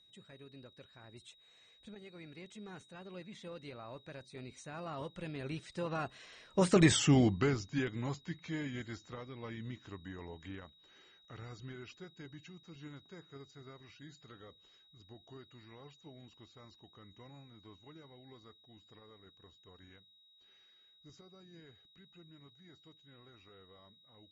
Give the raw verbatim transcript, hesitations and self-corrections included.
Čuhajrudin doktor Havić. Prema njegovim riječima stradalo je više odjela, operacionih sala, opreme, liftova. Ostali su bez dijagnostike jer je stradala i mikrobiologija. Razmjere štete bit će utvrđene tek kada se završi istraga, zbog koje tužilaštvo Unsko-Sanskog kantona ne dozvoljava ulazak u stradale prostorije. Za sada je pripremljeno dvije stotine ležajeva, a u